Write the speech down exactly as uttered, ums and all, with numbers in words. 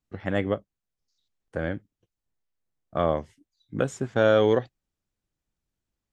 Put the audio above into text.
روح هناك بقى. تمام. اه. بس ف ورحت.